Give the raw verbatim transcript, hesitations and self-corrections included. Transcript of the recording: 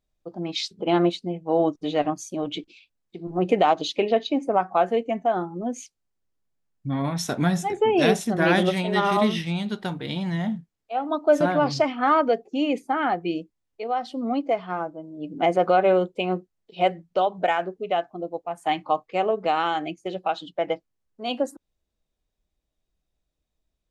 também extremamente nervoso, já era um senhor de, de muita idade, acho que ele já tinha, sei lá, quase oitenta anos. Nossa, mas Mas é essa isso, amigo, no idade ainda final dirigindo também, né? é uma coisa que eu Sabe? acho errado aqui, sabe? Eu acho muito errado, amigo, mas agora eu tenho redobrado o cuidado quando eu vou passar em qualquer lugar, nem que seja faixa de pedestre, nem que eu